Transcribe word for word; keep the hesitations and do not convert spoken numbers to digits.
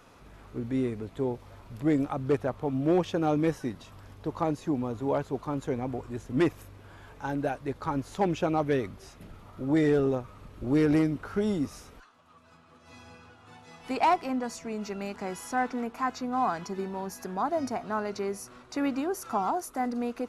will be able to bring a better promotional message to consumers who are so concerned about this myth, and that the consumption of eggs will, will increase. The egg industry in Jamaica is certainly catching on to the most modern technologies to reduce cost and make it